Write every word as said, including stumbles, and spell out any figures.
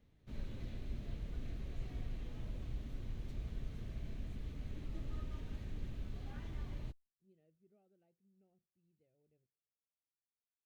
You know, if you'd rather like not be there or whatever.